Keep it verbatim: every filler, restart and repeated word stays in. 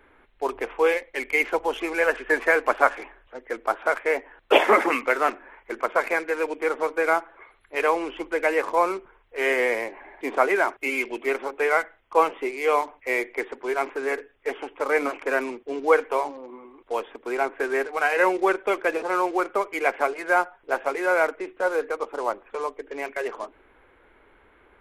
porque fue el que hizo posible la existencia del pasaje. O sea, que el pasaje, perdón, el pasaje antes de Gutiérrez Ortega era un simple callejón eh, sin salida, y Gutiérrez Ortega consiguió eh, que se pudieran ceder esos terrenos, que eran un huerto, pues se pudieran ceder, bueno, era un huerto, el callejón era un huerto, y la salida, la salida de artistas del Teatro Cervantes, eso es lo que tenía el callejón.